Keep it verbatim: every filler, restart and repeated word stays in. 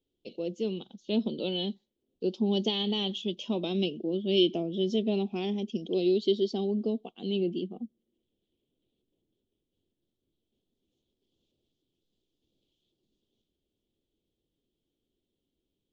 美国近嘛，所以很多人就通过加拿大去跳板美国，所以导致这边的华人还挺多，尤其是像温哥华那个地方。